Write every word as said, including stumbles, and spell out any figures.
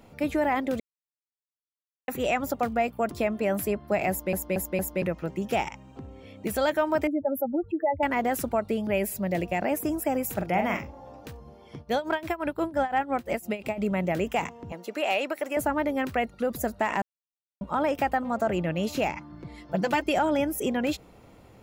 kejuaraan dunia F I M Superbike World Championship W S B dua puluh tiga. Di sela kompetisi tersebut juga akan ada supporting race Mandalika Racing Series perdana. Dalam rangka mendukung gelaran World S B K di Mandalika, M G P A bekerja sama dengan Pride Club serta oleh Ikatan Motor Indonesia, bertempat di Orleans, Indonesia.